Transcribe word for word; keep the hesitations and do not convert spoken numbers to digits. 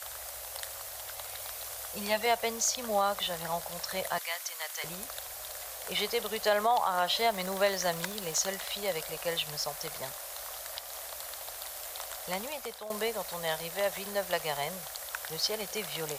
Il y avait à peine six mois que j'avais rencontré Agathe et Nathalie, et j'étais brutalement arrachée à mes nouvelles amies, les seules filles avec lesquelles je me sentais bien. La nuit était tombée quand on est arrivé à Villeneuve-la-Garenne, le ciel était violet.